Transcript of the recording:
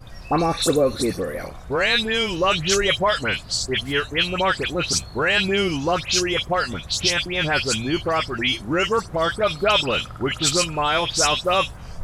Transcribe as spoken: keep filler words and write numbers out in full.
I'm off the road, Gabriel. Brand new luxury apartments. If you're in the market, listen. Brand new luxury apartments. Champion has a new property, River Park of Dublin, which is a mile south of